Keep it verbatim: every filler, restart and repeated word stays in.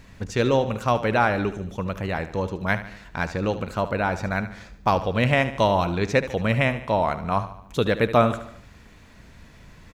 มันเชื้อโรคมันเข้าไปได้รูขุมขนมันขยายตัวถูกไหมอ่าเชื้อโรคมันเข้าไปได้ฉะนั้นเป่าผมให้แห้งก่อนหรือเช็ดผมให้แห้งก่อนเนาะส่วนใหญ่เป็นตอน